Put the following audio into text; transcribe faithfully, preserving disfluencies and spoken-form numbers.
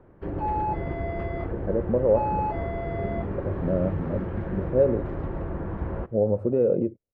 حاجات مرة واحدة. طب احنا احنا مثالي، هو المفروض